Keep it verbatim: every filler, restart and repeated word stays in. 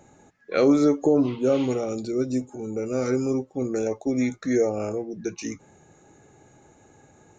Yavuze ko mu byamuranze bagikundana harimo urukundo nyakuri, kwihangana no kudacika.